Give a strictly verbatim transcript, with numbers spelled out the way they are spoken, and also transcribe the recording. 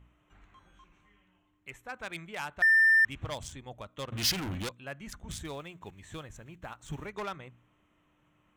È stata rinviata di prossimo quattordici luglio la discussione in Commissione Sanità sul regolamento